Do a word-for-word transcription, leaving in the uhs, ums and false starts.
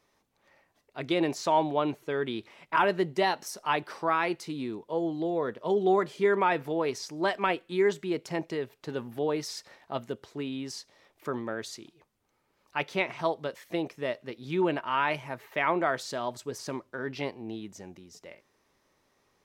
Again, in Psalm one thirty, out of the depths I cry to you, O Lord. O Lord, hear my voice. Let my ears be attentive to the voice of the pleas for mercy. I can't help but think that, that you and I have found ourselves with some urgent needs in these days.